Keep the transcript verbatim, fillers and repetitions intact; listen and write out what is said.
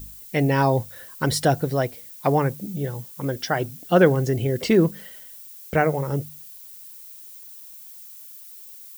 And now I'm stuck of like, I want to, you know, I'm going to try other ones in here too, but I don't want to un-